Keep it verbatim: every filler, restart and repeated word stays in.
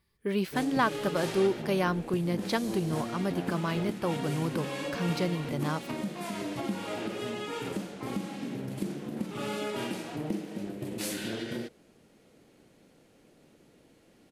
Refund ꯂꯥꯛꯇꯕ ꯑꯗꯨ ꯀꯌꯥꯝ ꯀꯨꯏꯅ ꯆꯪꯗꯣꯏꯅꯣ ꯑꯃꯗꯤ ꯀꯃꯥꯏꯅ ꯇꯧꯕꯅꯣꯗꯣ ꯈꯪꯖꯅꯤꯡꯗꯅ꯫